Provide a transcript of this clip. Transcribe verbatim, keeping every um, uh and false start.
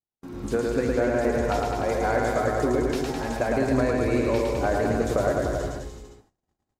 Just like that, I, I add fat to it, and that is my way of adding the fat.